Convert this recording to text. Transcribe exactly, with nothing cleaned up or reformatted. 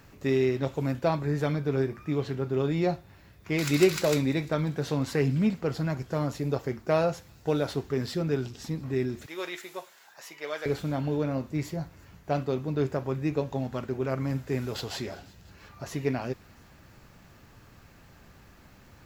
Te, nos comentaban precisamente los directivos el otro día que directa o indirectamente son seis mil personas que estaban siendo afectadas por la suspensión del, del frigorífico, así que vaya que es una muy buena noticia, tanto desde el punto de vista político como particularmente en lo social. Así que nada.